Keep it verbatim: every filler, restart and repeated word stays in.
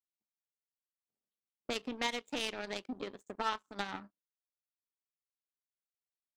They can meditate or they can do the Savasana.